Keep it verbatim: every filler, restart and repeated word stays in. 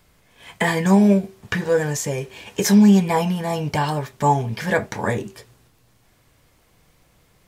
And I know people are going to say, it's only a ninety-nine dollar phone. Give it a break.